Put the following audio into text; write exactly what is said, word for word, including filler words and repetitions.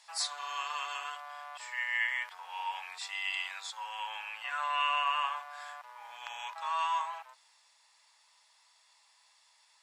此须同心颂扬如刚。